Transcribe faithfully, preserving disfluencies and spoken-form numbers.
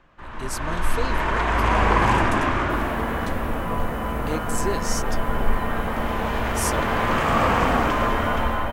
is my favorite. Exist. So